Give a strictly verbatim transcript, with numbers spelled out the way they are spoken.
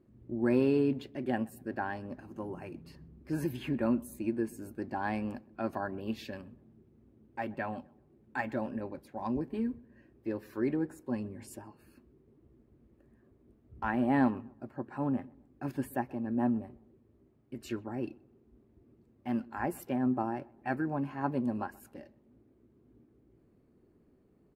Rage against the dying of the light. Because if you don't see this as the dying of our nation, I don't, I don't know what's wrong with you. Feel free to explain yourself. I am a proponent of the Second Amendment. It's your right. And I stand by everyone having a musket.